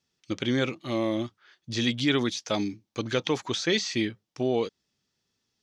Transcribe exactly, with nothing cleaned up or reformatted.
Например, а, делегировать там подготовку сессии по